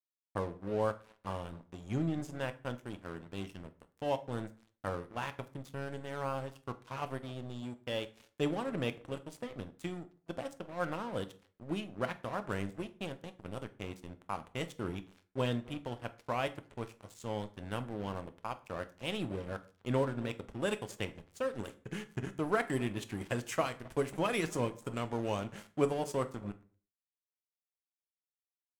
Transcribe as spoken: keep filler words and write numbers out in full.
her war on the unions in that country, her invasion of the Falklands, her lack of concern in their eyes for poverty in the U K. They wanted to make a political statement. To the best of our knowledge, we racked our brains. We can't think of another case in pop history when people have tried to push a song to number one on the pop charts anywhere in order to make a political statement. Certainly, the record industry has tried to push plenty of songs to number one with all sorts of